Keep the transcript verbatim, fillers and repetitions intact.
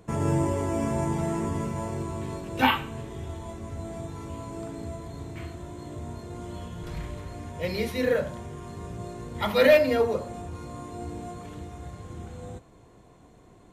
En yisir afareni yawa